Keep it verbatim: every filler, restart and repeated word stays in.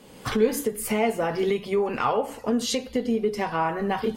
löste Caesar die Legion auf und schickte die Veteranen nach Italien.